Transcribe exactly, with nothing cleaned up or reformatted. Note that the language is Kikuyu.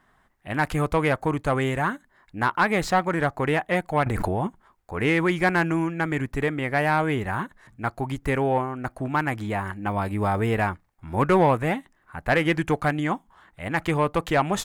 ena kĩhoto gĩa kũruta wĩra na agecagũrĩra kũrĩa ekwandĩkwo kũrĩ wĩigananu na mĩrutĩre mĩega ya wĩra na kũgitĩrwo na kumanagia na wagi wa wĩra. Mũndũ wothe hatarĩ gĩthutũkanio ena kĩhoto kĩa